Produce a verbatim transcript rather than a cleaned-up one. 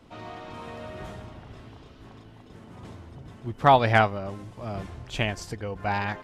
We probably have a, a chance to go back.